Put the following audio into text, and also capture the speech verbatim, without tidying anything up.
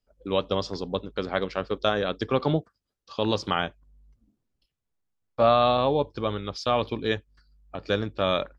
الواد ده مثلا ظبطني في كذا حاجه مش عارف ايه بتاع، اديك رقمه تخلص معاه. فهو بتبقى من نفسها على طول ايه، هتلاقي انت